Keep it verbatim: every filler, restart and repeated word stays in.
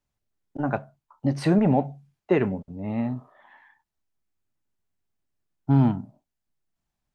なんか、ね、強み持ってるもんね。うん。